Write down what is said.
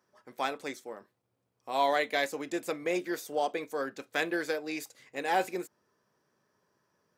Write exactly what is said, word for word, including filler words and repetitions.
and find a place for him. Alright guys, so we did some major swapping for our defenders at least, and as you can see,